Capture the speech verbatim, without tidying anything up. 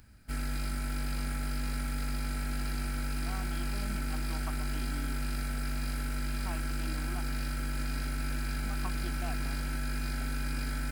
ด้านนี้ไม่เห็นทำตัวปกติดีใครจะไปรู้ล่ะว่าเขาคิดแบบนั้น